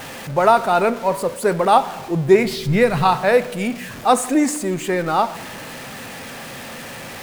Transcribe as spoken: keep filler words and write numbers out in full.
बड़ा कारण और सबसे बड़ा उद्देश्य ये रहा है कि असली शिवसेना